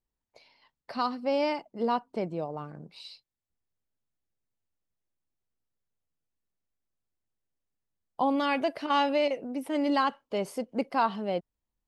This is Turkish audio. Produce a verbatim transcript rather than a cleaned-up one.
Kahveye latte diyorlarmış. Onlar da kahve, biz hani latte, sütlü kahve.